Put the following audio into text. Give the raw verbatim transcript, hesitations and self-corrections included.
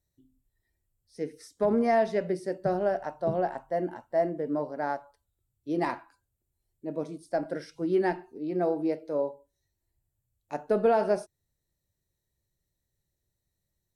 si vzpomněl, že by se tohle a tohle a ten a ten by mohl hrát jinak. Nebo říct tam trošku jinak, jinou větu. A to byla zase